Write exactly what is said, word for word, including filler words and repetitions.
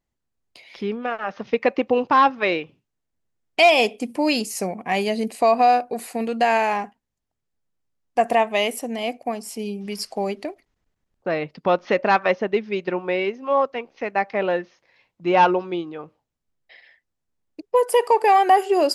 Que massa. Fica tipo um pavê. É, tipo isso. Aí a gente forra o fundo da, da travessa, né, com esse biscoito. Certo. Pode ser travessa de vidro mesmo ou tem que ser daquelas de alumínio? Pode ser qualquer uma das duas.